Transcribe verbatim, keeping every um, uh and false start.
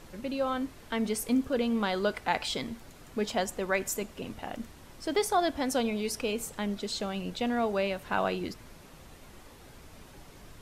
video on. I'm just inputting my look action, which has the right stick gamepad. So this all depends on your use case. I'm just showing a general way of how I use it.